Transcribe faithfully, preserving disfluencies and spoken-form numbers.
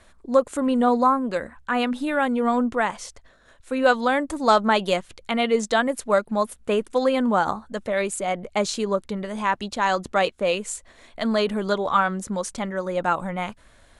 Look for me no longer, I am here on your own breast. For you have learned to love my gift, and it has done its work most faithfully and well, the fairy said as she looked into the happy child's bright face and laid her little arms most tenderly about her neck.